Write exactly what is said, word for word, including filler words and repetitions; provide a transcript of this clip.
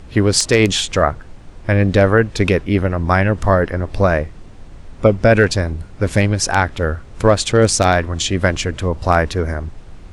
He was stage-struck, and endeavored to get even a minor part in a play. But Betterton, the famous actor, thrust her aside when she ventured to apply to him.